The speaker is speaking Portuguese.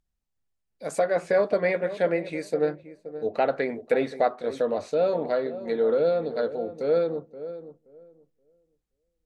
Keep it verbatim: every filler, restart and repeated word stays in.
A Saga Cell também é praticamente isso, né? O cara tem três, quatro transformação, vai melhorando, vai voltando.